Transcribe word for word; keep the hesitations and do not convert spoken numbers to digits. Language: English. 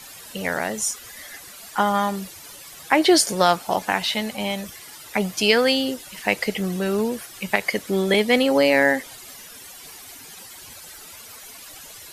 eras. Um, I just love fall fashion, and ideally, if I could move, if I could live anywhere,